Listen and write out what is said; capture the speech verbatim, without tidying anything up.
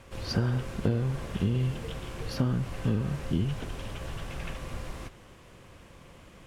三二一，三二一。